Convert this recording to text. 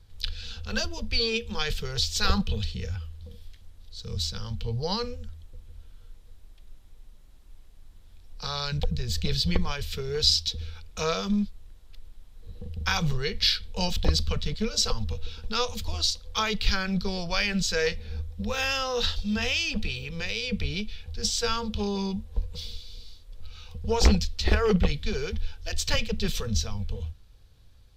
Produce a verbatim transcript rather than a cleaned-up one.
And that would be my first sample here. So sample one, and this gives me my first um, average of this particular sample. Now, of course, I can go away and say, well, maybe, maybe the sample wasn't terribly good. Let's take a different sample.